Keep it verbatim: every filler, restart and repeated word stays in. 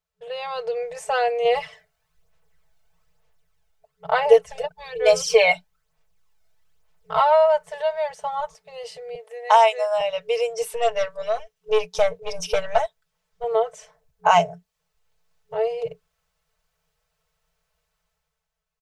Duyamadım bir saniye. Ay Dıt hatırlamıyorum. Güneşi. Aa hatırlamıyorum. Sanat güneşi miydi? Neydi? Aynen öyle. Birincisi nedir bunun? Bir ke birinci kelime. Sanat. Aynen. Ay